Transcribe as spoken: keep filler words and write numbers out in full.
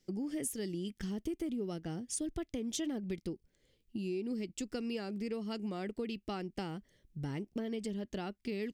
ಮಗು ಹೆಸರಲ್ಲಿ ಖಾತೆ ತೆರೆಯುವಾಗ ಸ್ವಲ್ಪ ಟೆನ್ಷನ್ ಆಗ್ಬಿಡ್ತು. ಏನು ಹೆಚ್ಚು ಕಮ್ಮಿ ಆಗ್ದಿರೋ ಹಾಗೆ ಮಾಡ್ಕೊಡಿಪ್ಪ ಅಂತ ಬ್ಯಾಂಕ್ ಮ್ಯಾನೇಜರ್ ಹತ್ರ ಕೇಳ್